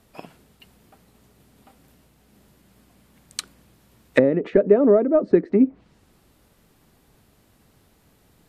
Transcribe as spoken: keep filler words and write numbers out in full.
And it shut down right about sixty.